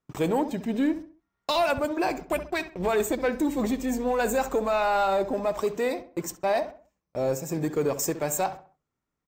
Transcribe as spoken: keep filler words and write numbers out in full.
Prénom, Tupudu? Oh, la bonne blague! Pouet, pouet. Bon, allez, c'est pas le tout, faut que j'utilise mon laser qu'on m'a qu'on m'a prêté, exprès. Euh, ça, c'est le décodeur, c'est pas ça.